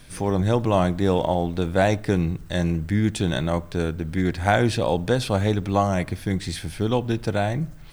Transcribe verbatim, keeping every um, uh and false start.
voor een heel belangrijk deel al de wijken en buurten en ook de, de buurthuizen al best wel hele belangrijke functies vervullen op dit terrein.